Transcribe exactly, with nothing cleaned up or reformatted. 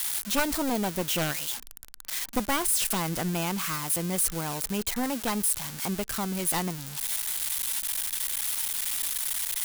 Gentlemen of the jury, the best friend a man has in this world may turn against him and become his enemy.